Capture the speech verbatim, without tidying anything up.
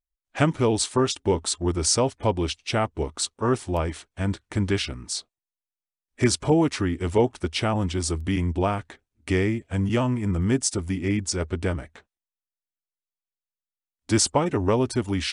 Hemphill's first books were the self-published chapbooks Earth Life and Conditions. His poetry evoked the challenges of being black, gay, and young in the midst of the AIDS epidemic. Despite a relatively